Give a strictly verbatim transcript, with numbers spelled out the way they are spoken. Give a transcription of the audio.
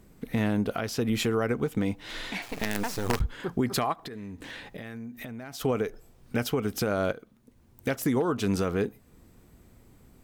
And I said, you should write it with me. And so we talked, and and and that's what it that's what it's uh that's the origins of it.